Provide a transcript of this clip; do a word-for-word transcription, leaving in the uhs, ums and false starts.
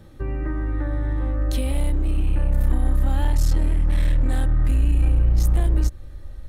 Και μη φοβάσαι να πεις τα μυστικά.